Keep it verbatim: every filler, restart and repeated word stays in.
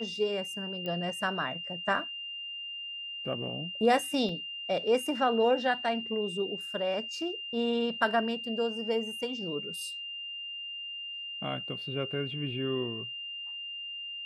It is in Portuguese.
G, se não me engano, essa marca, tá? Tá bom. E assim, é, esse valor já está incluso o frete e pagamento em doze vezes sem juros. Ah, então você já até dividiu